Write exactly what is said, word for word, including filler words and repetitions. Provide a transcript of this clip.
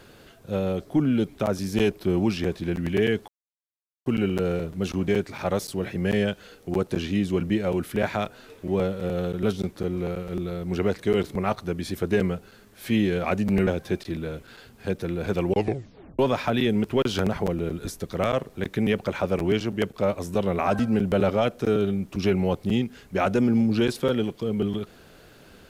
كل التعزيزات وجهت إلى الولاية، كل المجهودات الحرس والحماية والتجهيز والبيئة والفلاحة ولجنة مجابهة الكوارث منعقدة بصفة دائمة في عديد من الولايات هذا الوضع. الوضع حاليا متوجه نحو الاستقرار، لكن يبقى الحذر واجب. يبقى أصدرنا العديد من البلاغات تجاه المواطنين بعدم المجازفة